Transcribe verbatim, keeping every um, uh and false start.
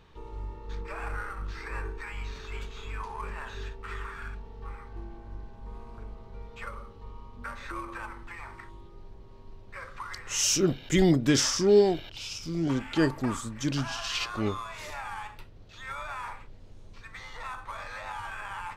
Пинг дышу, как там задержку.